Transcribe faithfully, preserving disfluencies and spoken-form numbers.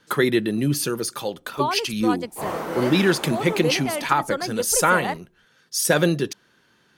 created a new service called Coach to You, where leaders can pick and choose topics and assign seven to